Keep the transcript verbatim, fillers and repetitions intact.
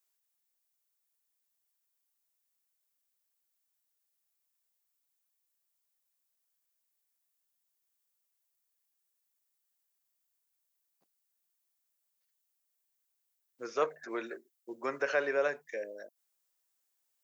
بالضبط وال والجون ده خلّي بالك